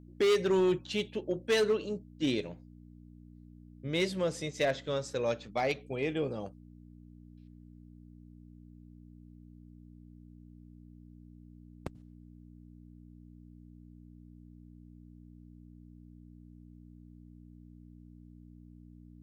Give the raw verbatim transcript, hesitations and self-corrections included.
Pedro, Tito, o Pedro inteiro. Mesmo assim, você acha que o Ancelotti vai com ele ou não?